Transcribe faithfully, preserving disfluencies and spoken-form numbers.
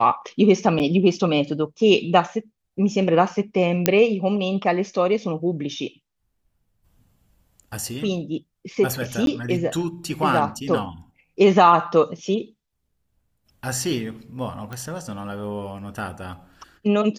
di questa me- di questo metodo, che da se- mi sembra da settembre i commenti alle storie sono pubblici. Ah sì? Quindi, se Aspetta, sì, ma di es- tutti quanti? esatto, No. esatto, sì. Ah sì? Buono, questa cosa non l'avevo notata. Non,